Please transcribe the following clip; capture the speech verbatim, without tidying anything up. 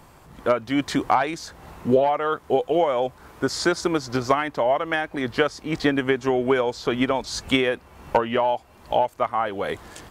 uh, due to ice, water, or oil, the system is designed to automatically adjust each individual wheel so you don't skid or yaw off the highway.